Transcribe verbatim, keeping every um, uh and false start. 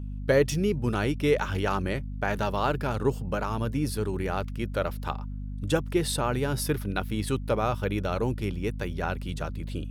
پیٹھنی بُنائی کے احیاء میں پیداوار کا رخ برآمدی ضروریات کی طرف تھا جبکہ ساڑیاں صرف نفیس الطبع خریداروں کے لیے تیار کی جاتی تھیں۔